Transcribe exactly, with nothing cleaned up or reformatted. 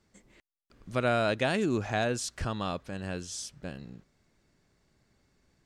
But uh, a guy who has come up and has been